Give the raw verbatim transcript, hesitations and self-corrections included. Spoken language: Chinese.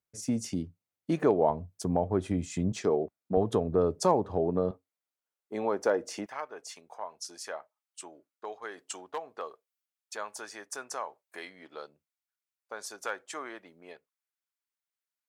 稀奇，一个王怎么会去寻求某种的兆头呢？因为在其他的情况之下，主都会主动的将这些征兆给予人，但是在旧约里面，